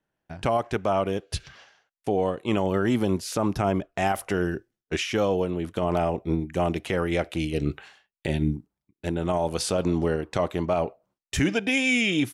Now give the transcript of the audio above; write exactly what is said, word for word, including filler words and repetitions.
talked about it for, you know, or even sometime after a show and we've gone out and gone to karaoke and, and, and then all of a sudden we're talking about To the D